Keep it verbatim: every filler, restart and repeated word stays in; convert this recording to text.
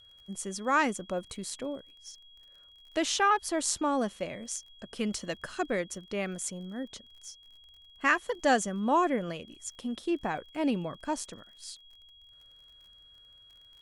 rise above two stories. The shops are small affairs, akin to the cupboards of Damascene merchants. Half a dozen modern ladies can keep out any more customers.